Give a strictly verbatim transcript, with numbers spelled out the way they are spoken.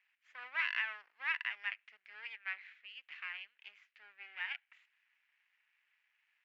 So what I what I like to do in my free time is to relax